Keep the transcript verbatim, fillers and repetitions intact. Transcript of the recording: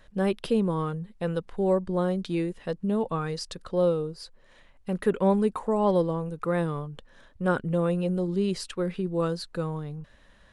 Night came on, and the poor blind youth had no eyes to close, and could only crawl along the ground, not knowing in the least where he was going.